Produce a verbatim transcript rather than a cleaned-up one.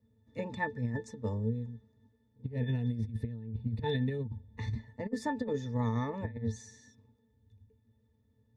incomprehensible. You, you had an uneasy feeling. You kind of knew. I knew something was wrong. I was...